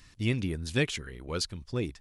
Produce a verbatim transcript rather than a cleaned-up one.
The Indians' victory was complete.